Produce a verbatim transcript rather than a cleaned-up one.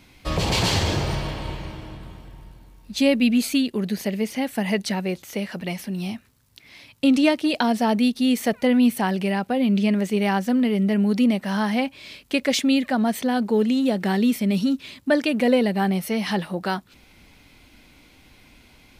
ये BBC Urdu service है। फरहद जावेद से खबरें सुनिए। इंडिया की आज़ादी की सत्तरवीं सालगिरह पर इंडियन वज़ीर आज़म नरेंद्र मोदी ने कहा है कि कश्मीर का मसला गोली या गाली से नहीं बल्कि गले लगाने से हल होगा।